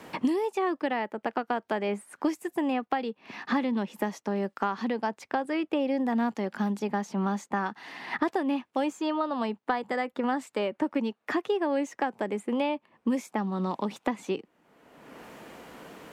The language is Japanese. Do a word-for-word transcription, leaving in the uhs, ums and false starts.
脱いじゃうくらい暖かかったです。少しずつねやっぱり春の日差しというか春が近づいているんだなという感じがしました。あとね美味しいものもいっぱいいただきまして、特に牡蠣が美味しかったですね。蒸したもの、おひたし、